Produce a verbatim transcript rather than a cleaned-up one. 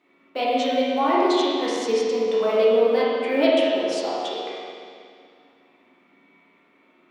Benjamin, why does she persist in dwelling on that dreadful subject?